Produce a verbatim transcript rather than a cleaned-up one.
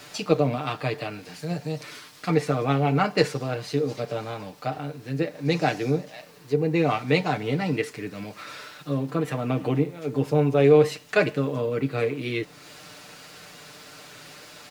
ということが書いてあるんですね。神様がなんて素晴らしいお方なのか、全然目が自分自分では目が見えないんですけれども、神様の ご, ご存在をしっかりと理解